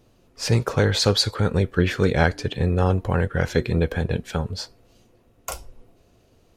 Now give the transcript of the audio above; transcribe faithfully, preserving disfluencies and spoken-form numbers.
Saint Clair subsequently briefly acted in non-pornographic independent films.